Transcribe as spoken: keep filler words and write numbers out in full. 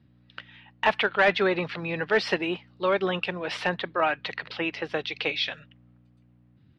After graduating from university, Lord Lincoln was sent abroad to complete his education.